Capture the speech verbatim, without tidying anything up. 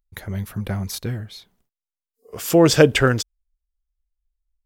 coming from downstairs. Four's head turns.